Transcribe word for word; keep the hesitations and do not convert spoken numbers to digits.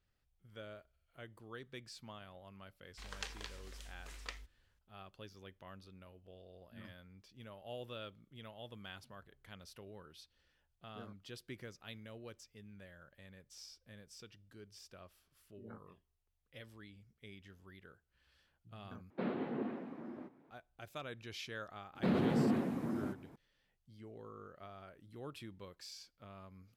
the a great big smile on my face when I see those at uh, places like Barnes and Noble yeah. and you know all the you know all the mass market kind of stores, um, yeah. just because I know what's in there and it's and it's such good stuff for yeah. every age of reader. Um, yeah. I I thought I'd just share. Uh, I just ordered your uh, your two books um,